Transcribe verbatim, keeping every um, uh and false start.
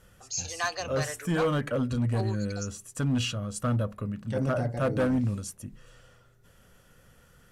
ሲናገር በረዱ እስቲ የሆነ ቀልድ ነገር እስቲ ትንሽ ስታንድ አፕ ኮሜዲ ታዳሚ ነው እስቲ